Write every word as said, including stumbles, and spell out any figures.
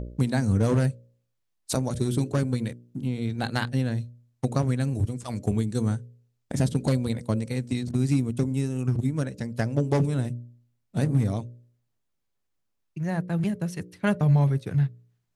Mình đang ở đâu đây? Sao mọi thứ xung quanh mình lại như lạ lạ như này? Hôm qua mình đang ngủ trong phòng của mình cơ mà. Tại sao xung quanh mình lại có những cái thứ gì mà trông như núi mà lại trắng trắng bông bông như này? Đấy, mày hiểu không? Tính ra là tao nghĩ là tao sẽ khá là tò mò về chuyện này.